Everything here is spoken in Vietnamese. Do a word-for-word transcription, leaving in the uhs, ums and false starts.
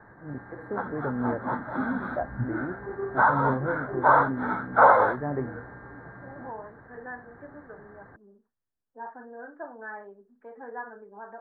tiếp xúc với đồng nghiệp, thậm chí bạn để là còn nhiều hơn thời gian với gia đình. Đúng rồi, thời gian tiếp xúc đồng nghiệp thì là phần lớn trong ngày, cái thời gian mà mình hoạt động